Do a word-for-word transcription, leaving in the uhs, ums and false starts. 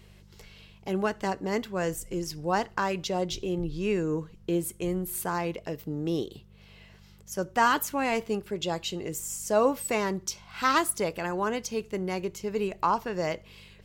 And what that meant was, is what I judge in you is inside of me. So that's why I think projection is so fantastic. And I want to take the negativity off of it,